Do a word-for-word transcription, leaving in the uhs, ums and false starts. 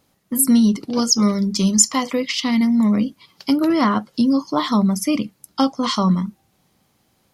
Smith was born James Patrick Shannon Murray and grew up in Oklahoma City, Oklahoma.